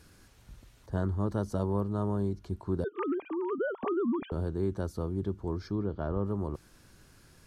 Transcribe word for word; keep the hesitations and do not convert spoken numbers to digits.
تنها تصور نمایید که کودکان مشاهده تصاویر پرشور قرار ملاقات